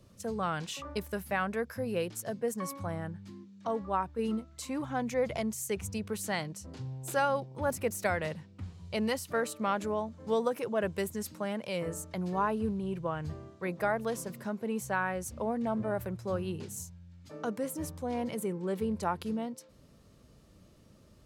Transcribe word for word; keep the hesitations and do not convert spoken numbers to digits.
to launch if the founder creates a business plan, a whopping two hundred sixty percent. So let's get started. In this first module, we'll look at what a business plan is and why you need one, regardless of company size or number of employees. A business plan is a living document